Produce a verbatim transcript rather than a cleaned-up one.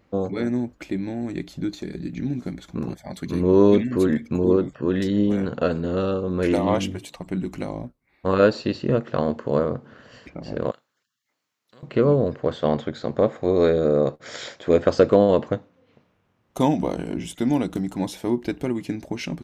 Non. Ouais, non, Clément, il y a qui d'autre? Il y, a il y a du monde quand même, parce qu'on Hmm. pourrait faire un truc avec beaucoup de Maud, monde, ça va Paul- être cool. Maud, Ouais. Pauline, Anna, Clara, je sais pas Maëlyn. si tu te rappelles de Clara. Ouais, si, si, ouais, clairement, on pourrait, ouais. C'est Clara. vrai. Ok, ouais, ouais, on pourrait se faire un truc sympa. Faudrait, euh, tu voudrais faire ça quand après? Quand? Bah, justement, là, comme il commence à faire beau, peut-être pas le week-end prochain,